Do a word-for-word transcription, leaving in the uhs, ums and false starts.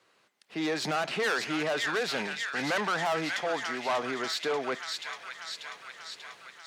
He is not here. He has risen. Remember how he told you while he was still with you.